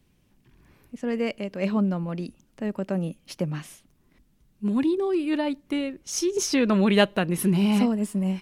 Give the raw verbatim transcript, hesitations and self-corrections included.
それで、えー、と絵本の森ということにしてます。森の由来って信州の森だったんですね。そうですね。